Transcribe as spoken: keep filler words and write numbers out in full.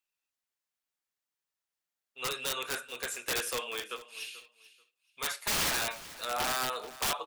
Não, nunca, nunca se interessou muito. Mas, cara, uh, o papo